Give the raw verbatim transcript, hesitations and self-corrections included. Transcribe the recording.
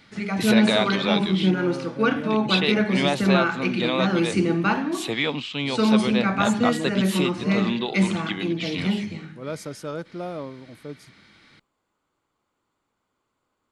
İstengaç Yıldızlar diyorsun. Şey, üniversite hayatının genel olarak böyle seviyor musun yoksa böyle ben aslında bitseydi tadında olurdu gibi mi düşünüyorsun? Voilà, ça s'arrête là, en fait.